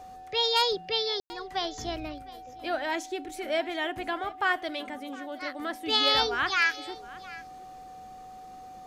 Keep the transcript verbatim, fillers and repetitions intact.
Peraí, peraí, não vejo ela aí. Eu, eu acho que é melhor eu pegar uma pá também, caso a gente encontre alguma sujeira lá. Deixa eu...